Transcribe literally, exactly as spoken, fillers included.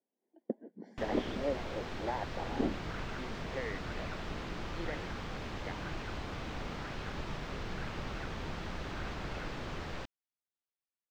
La chair est plate, visqueuse, dynamique.